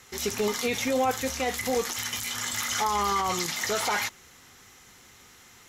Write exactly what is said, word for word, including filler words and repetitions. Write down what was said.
Chicken, if you want, you can put um just a